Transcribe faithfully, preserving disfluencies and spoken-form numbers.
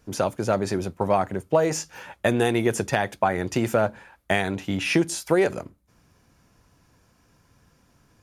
himself, because obviously it was a provocative place, and then he gets attacked by Antifa, and he shoots three of them.